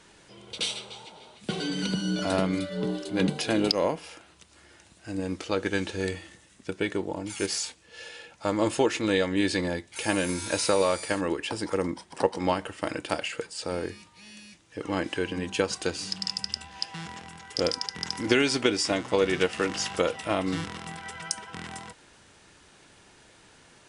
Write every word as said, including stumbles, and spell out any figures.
um, and then turn it off and then plug it into the bigger one. Just um, unfortunately I'm using a Canon S L R camera which hasn't got a proper microphone attached to it, so it won't do it any justice. But there is a bit of sound quality difference, but um,